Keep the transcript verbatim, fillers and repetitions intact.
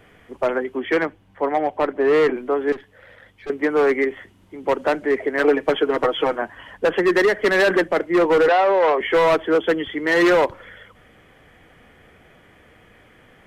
para las discusiones formamos parte de él, entonces yo entiendo de que es importante generarle el espacio a otra persona. La Secretaría General del Partido Colorado, yo hace dos años y medio